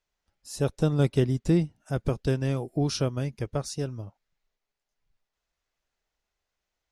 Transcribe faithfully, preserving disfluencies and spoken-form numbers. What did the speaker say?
Certaines localités appartenaient aux Hauts-Chemins que partiellement.